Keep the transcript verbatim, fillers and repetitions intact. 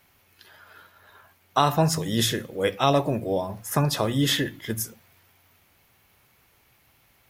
阿方索一世为阿拉贡国王桑乔一世之子。